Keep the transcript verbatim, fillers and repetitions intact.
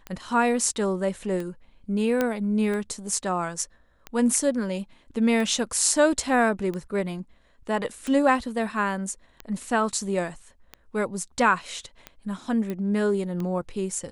and higher still they flew, nearer and nearer to the stars, when suddenly the mirror shook so terribly with grinning that it flew out of their hands and fell to the earth, where it was dashed in a hundred million and more pieces.